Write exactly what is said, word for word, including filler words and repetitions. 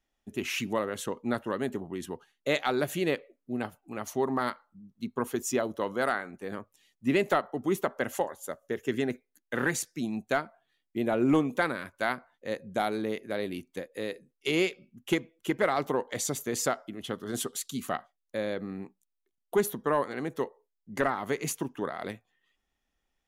scivola verso naturalmente il populismo. È alla fine una, una forma di profezia autoavverante, no? Diventa populista per forza, perché viene respinta, viene allontanata eh, dalle, dalle elite eh, e che, che peraltro essa stessa in un certo senso schifa. Ehm, questo però è un elemento grave e strutturale.